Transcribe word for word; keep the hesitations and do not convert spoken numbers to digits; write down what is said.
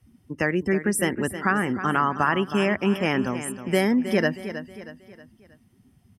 thirty-three percent with Prime on all body care and candles. Then get a